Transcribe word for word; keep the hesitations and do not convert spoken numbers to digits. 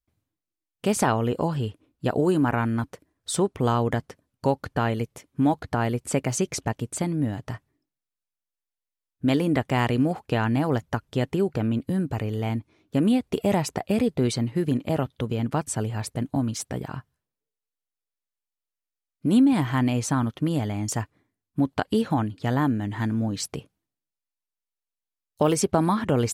Kesä oli ohi ja uimarannat, suplaudat, koktailit, moktailit sekä sixpackit sen myötä. Melinda kääri muhkeaa neuletakkia tiukemmin ympärilleen ja mietti erästä erityisen hyvin erottuvien vatsalihasten omistajaa. Nimeä hän ei saanut mieleensä, mutta ihon ja lämmön hän muisti. Olisipa mahdollista